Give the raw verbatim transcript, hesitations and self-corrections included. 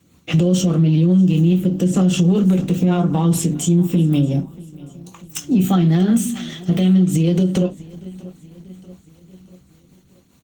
حداشر مليون جنيه في التسع شهور بارتفاع أربعة وستين بالمية. اي فاينانس هتعمل زيادة